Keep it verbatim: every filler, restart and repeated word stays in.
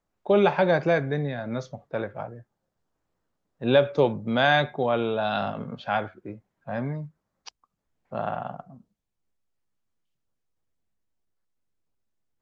كل حاجة هتلاقي الدنيا الناس مختلفة عليها. اللابتوب ماك ولا مش عارف ايه، فاهمني؟ ف